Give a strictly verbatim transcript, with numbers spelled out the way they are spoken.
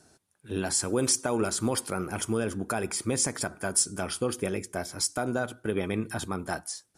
Les següents taules mostren els models vocàlics més acceptats dels dos dialectes estàndard prèviament esmentats.